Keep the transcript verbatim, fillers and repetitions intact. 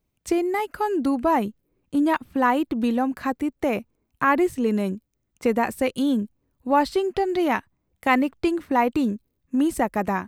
ᱪᱮᱱᱱᱟᱭ ᱠᱷᱚᱱ ᱫᱩᱵᱟᱭ ᱤᱧᱟᱹᱜ ᱯᱷᱞᱟᱭᱤᱴ ᱵᱤᱞᱚᱢ ᱠᱷᱟᱹᱛᱤᱨᱛᱮ ᱟᱹᱲᱤᱥ ᱞᱤᱱᱟᱹᱧ ᱪᱮᱫᱟᱜ ᱥᱮ ᱤᱧ ᱳᱣᱟᱥᱤᱝᱴᱚᱱ ᱨᱮᱭᱟᱜ ᱠᱟᱱᱮᱠᱴᱤᱝ ᱯᱷᱞᱟᱭᱤᱴᱤᱧ ᱢᱤᱥ ᱟᱠᱟᱫᱟ ᱾